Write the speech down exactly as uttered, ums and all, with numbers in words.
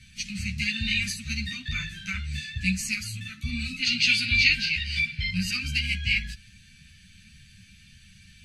De confeiteiro nem açúcar empalpado, tá? Tem que ser açúcar comum que a gente usa no dia a dia. Nós vamos derreter aqui.